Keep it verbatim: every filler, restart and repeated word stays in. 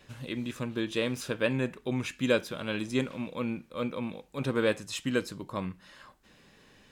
eben die von Bill James verwendet, um Spieler zu analysieren um, und, und um unterbewertete Spieler zu bekommen.